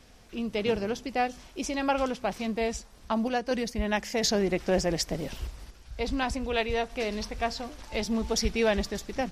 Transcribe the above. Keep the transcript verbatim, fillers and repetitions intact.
interior del hospital y, sin embargo, los pacientes ambulatorios tienen acceso directo desde el exterior. Es una singularidad que en este caso es muy positiva en este hospital.